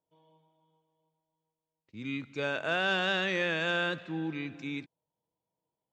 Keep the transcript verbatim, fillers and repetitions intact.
تلك آيات الكتاب